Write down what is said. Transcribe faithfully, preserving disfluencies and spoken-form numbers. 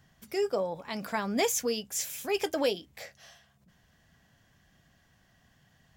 Google and crown this week's Freak of the Week.